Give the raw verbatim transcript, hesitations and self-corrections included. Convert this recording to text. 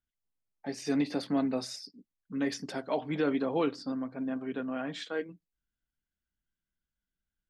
heißt es ja nicht, dass man das am nächsten Tag auch wieder wiederholt, sondern man kann ja einfach wieder neu einsteigen.